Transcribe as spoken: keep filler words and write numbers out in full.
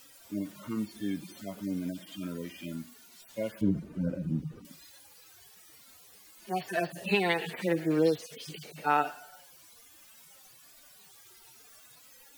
when it comes to discipling the next generation, especially with the importance? As a parent, I try to be really strategic about